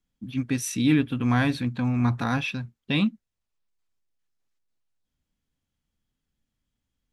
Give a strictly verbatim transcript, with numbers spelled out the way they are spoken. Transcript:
de empecilho e tudo mais, ou então uma taxa? Tem?